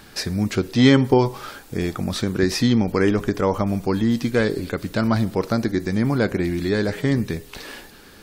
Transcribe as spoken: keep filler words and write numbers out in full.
Hace mucho tiempo, eh, como siempre decimos, por ahí los que trabajamos en política, el capital más importante que tenemos es la credibilidad de la gente.